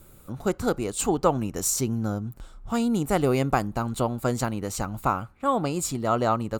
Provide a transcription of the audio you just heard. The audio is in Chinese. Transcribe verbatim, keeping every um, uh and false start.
会特别触动你的心呢？欢迎你在留言板当中分享你的想法，让我们一起聊聊你的